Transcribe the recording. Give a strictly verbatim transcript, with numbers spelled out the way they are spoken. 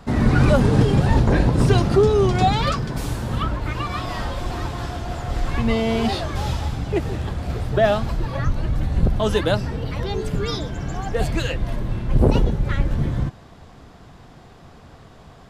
So cool, right? Finish. Belle, how's it, Belle? I didn't scream. That's good.